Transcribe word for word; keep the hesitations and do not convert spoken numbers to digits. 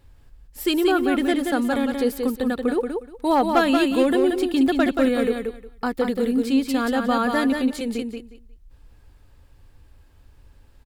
Cinema విడుదల సంబరాలు చేసుకుంటున్నప్పుడు ఓ అబ్బాయి గోడ నుంచి కింద పడిపోయాడు. అతడి గురించి చాలా బాధ అనిపించింది.